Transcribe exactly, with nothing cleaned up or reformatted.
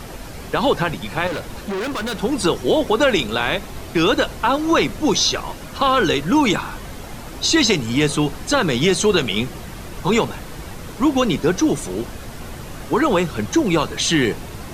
然后他离开了，有人把那童子活活的领来，得的安慰不小。哈利路亚！谢谢你，耶稣，赞美耶稣的名。朋友们，如果你得祝福，我认为很重要的是，